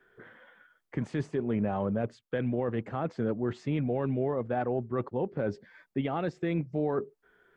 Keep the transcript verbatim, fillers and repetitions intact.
consistently now, and that's been more of a constant that we're seeing more and more of that old Brook Lopez. The Giannis thing for